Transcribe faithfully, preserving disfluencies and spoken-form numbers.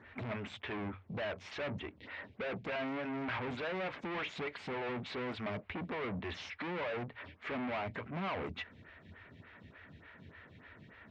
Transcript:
comes to that subject. But uh, in Hosea four six, the Lord says, my people are destroyed from lack of knowledge.